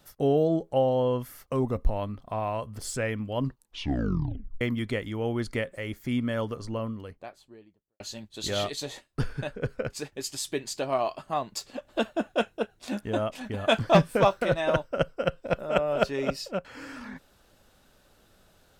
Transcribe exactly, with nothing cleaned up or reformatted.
all of Ogerpon are the same one. So, game you get, you always get a female that's lonely. That's really depressing. So it's, yeah. a, it's, a, it's, a, it's the spinster hunt. yeah, yeah. Oh, fucking hell. Oh, jeez.